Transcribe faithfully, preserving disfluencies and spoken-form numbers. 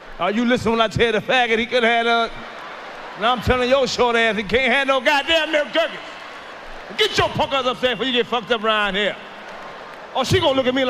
Are you listening when I tell the faggot he could have had a... Now I'm telling your short ass he can't have no goddamn milk turkeys. Get your punk ass upstairs before you get fucked up around here. Oh, she gonna look at me like